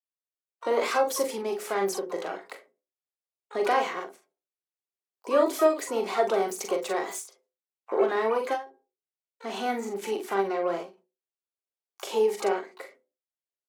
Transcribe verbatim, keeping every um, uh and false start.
But it helps if you make friends with the dark. Like I have. The old folks need headlamps to get dressed, but when I wake up, my hands and feet find their way. Cave dark.